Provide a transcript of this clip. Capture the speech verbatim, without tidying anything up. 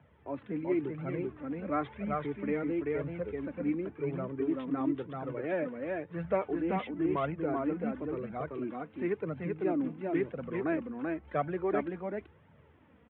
Australia ਲੋਕਾਂ ਨੇ ਰਾਸ਼ਟਰੀ ਫੇਫੜਿਆਂ ਦੇ ਕੈਂਸਰ ਸਕਰੀਨਿੰਗ ਪ੍ਰੋਗਰਾਮ ਦੇ ਵਿੱਚ ਨਾਮ ਦਰਜ ਕਰਵਾਇਆ ਹੈ, ਜਿਸ ਦਾ ਉਦੇਸ਼ ਬਿਮਾਰੀ ਦਾ ਜਲਦੀ ਪਤਾ ਲਗਾ ਕੇ ਸਿਹਤ ਨਤੀਜਿਆਂ ਨੂੰ ਬਿਹਤਰ ਬਣਾਉਣਾ ਹੈ। ਕਾਬਲੇ ਗੌਰ ਹੈ